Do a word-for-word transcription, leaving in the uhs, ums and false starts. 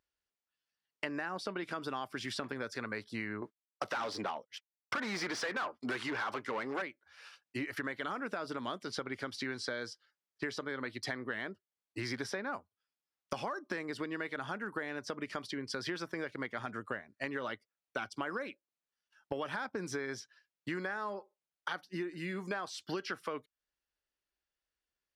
and now somebody comes and offers you something that's going to make you one thousand dollars. Pretty easy to say no. Like, you have a going rate. If you're making one hundred thousand dollars a month and somebody comes to you and says, here's something that'll make you ten grand, easy to say no. The hard thing is when you're making one hundred grand and somebody comes to you and says, here's a thing that can make one hundred grand. And you're like, that's my rate. But what happens is you now have to, you, you've now split your focus.